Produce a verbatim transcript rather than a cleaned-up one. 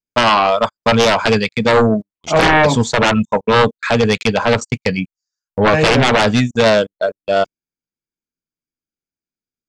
راح ايطاليا او حاجه زي كده، واشتغل اه جاسوس تبع المخابرات، حاجه زي كده، حاجه في السكه دي. هو كريم ايوه عبد العزيز